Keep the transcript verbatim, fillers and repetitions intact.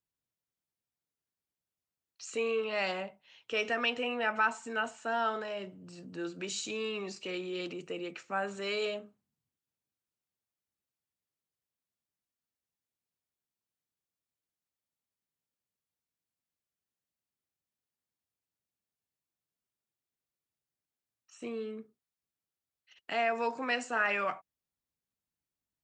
Sim, é. Que aí também tem a vacinação, né, de- dos bichinhos, que aí ele teria que fazer. Sim. É, eu vou começar, eu